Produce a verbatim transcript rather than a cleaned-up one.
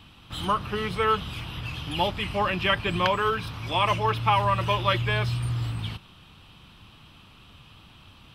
Merc Cruiser, multi-port injected motors, a lot of horsepower on a boat like this.